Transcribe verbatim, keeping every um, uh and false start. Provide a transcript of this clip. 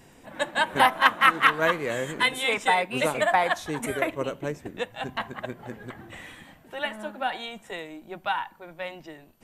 the radio. And you was that a cheeky product placement? So let's talk about you two. You're back with vengeance.